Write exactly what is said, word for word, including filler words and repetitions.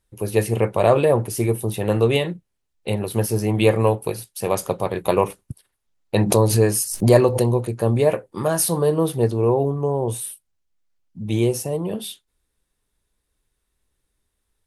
pues ya es irreparable, aunque sigue funcionando bien. En los meses de invierno, pues se va a escapar el calor. Entonces ya lo tengo que cambiar. Más o menos me duró unos diez años.